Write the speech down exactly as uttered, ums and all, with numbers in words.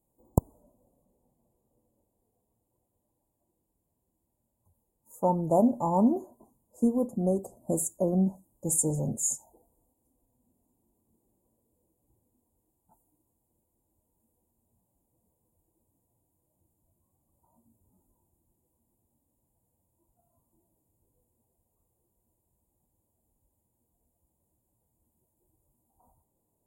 From then on, he would make his own decisions.